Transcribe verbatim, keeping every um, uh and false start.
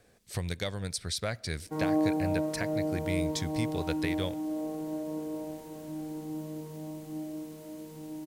from the government's perspective, that could end up technically being two people that they don't